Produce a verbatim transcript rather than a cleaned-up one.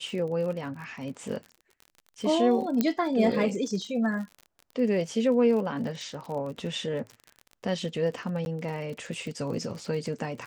去，我有两个孩子，其实哦，你就带你的孩子对一起去吗？对对，其实我也有懒的时候，就是但是觉得他们应该出去走一走，所以就带他。